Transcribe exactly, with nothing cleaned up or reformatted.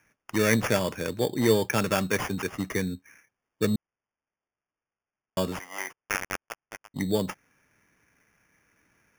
your own childhood. What were your kind of ambitions, if you can remember, you want?